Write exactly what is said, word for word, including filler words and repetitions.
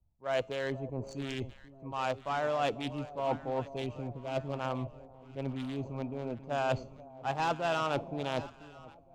right there, as you can see, my Firelight B G twelve pole station, because that's what I'm going to be using when doing the test. I have that on a Queen